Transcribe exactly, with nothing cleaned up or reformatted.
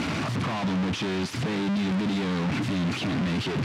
a problem, which is they need a video and can't make it.